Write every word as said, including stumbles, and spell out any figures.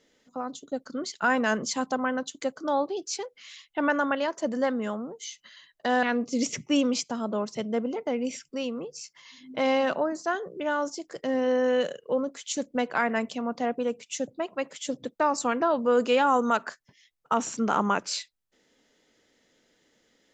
falan çok yakınmış. Aynen, şah damarına çok yakın olduğu için hemen ameliyat edilemiyormuş. Ee, yani riskliymiş, daha doğrusu edilebilir de riskliymiş. Ee, o yüzden birazcık e, onu küçültmek, aynen kemoterapiyle küçültmek ve küçülttükten sonra da o bölgeyi almak aslında amaç.